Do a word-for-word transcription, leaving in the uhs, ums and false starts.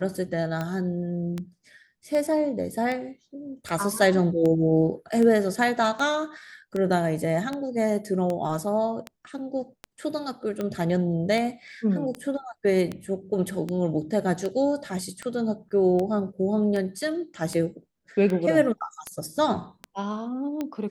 어렸을 때는 한 세 살, 네 살, 다섯 살 아, 정도 해외에서 살다가 그러다가 이제 한국에 들어와서 한국 초등학교를 좀 다녔는데 음. 한국 초등학교에 조금 적응을 못 해가지고 다시 초등학교 한 고학년쯤 다시 외국으로. 해외로 나갔었어. 아,